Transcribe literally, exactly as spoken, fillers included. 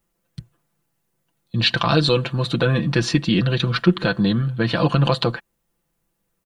In Stralsund musst du dann den Intercity in Richtung Stuttgart nehmen, welcher auch in Rostock